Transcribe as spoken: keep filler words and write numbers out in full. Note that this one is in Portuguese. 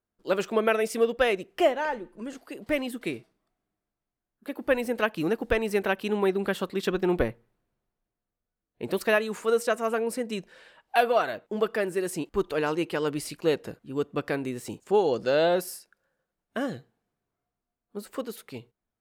Levas com uma merda em cima do pé e digo, caralho, mas o, que, o pênis o quê? O que é que o pênis entra aqui? Onde é que o pênis entra aqui no meio de um caixote de lixo a bater num pé? Então se calhar e o foda-se já faz algum sentido. Agora, um bacana dizer assim, puto, olha ali aquela bicicleta. E o outro bacana diz assim, foda-se. Ah, mas o foda-se o quê?